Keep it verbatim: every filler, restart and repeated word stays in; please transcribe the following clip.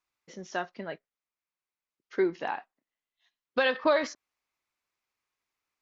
and stuff can like prove that. But of course,